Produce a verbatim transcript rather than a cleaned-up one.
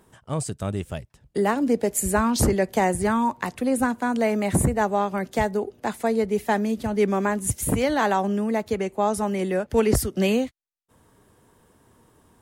en ce temps des fêtes. L'arbre des petits anges, c'est l'occasion à tous les enfants de la M R C d'avoir un cadeau. Parfois, il y a des familles qui ont des moments difficiles. Alors nous, la Québécoise, on est là pour les soutenir.